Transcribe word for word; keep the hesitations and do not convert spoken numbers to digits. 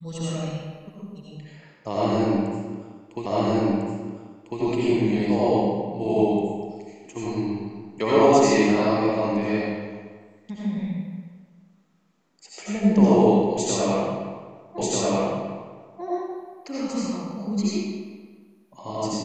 뭐 좋아해? 나는 보, 나는 보드게임 중에서 뭐 좀 여러 가지 다양하게 하는데 응, 응. 스플렌더 혹시 알아? 혹시 알아? 어? 들어봤어. 뭐지? 아